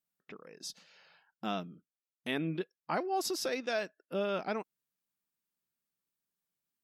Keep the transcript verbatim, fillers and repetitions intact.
is. Um, and I will also say that uh, I don't